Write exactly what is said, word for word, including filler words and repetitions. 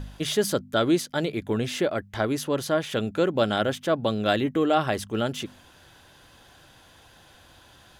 एकुणीसशें सत्तावीस आनी एकुणीसशें अठ्ठावीस वर्सा शंकर बनारसच्या बंगालीटोला हायस्कुलांत शिकलो.